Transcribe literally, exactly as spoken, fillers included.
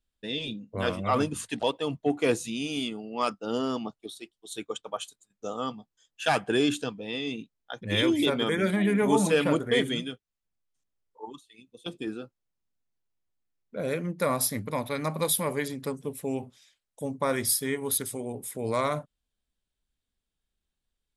Tem, ah. além do futebol, tem um pokerzinho, uma dama, que eu sei que você gosta bastante de dama, xadrez também. Aqui, é, o xadrez amigo, a gente jogou você muito é muito bem-vindo. Né? Oh, sim, com certeza. É, então, assim, pronto. Na próxima vez, então, que eu for comparecer, você for, for lá,